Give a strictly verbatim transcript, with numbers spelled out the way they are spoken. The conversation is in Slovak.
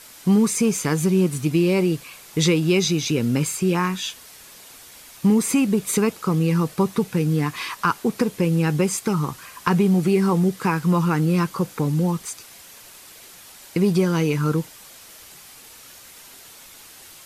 musí sa zriecť viery, že Ježiš je Mesiáš, musí byť svedkom jeho potupenia a utrpenia bez toho, aby mu v jeho mukách mohla nejako pomôcť. Videla jeho ruku,